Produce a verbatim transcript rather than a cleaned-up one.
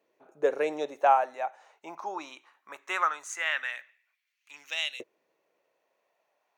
del Regno d'Italia, in cui mettevano insieme in Veneto